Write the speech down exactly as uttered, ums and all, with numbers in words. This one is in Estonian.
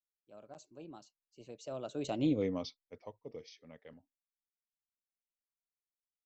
ja orgasm võimas, siis võib see olla suisa nii võimas, et hakkad asju nägema.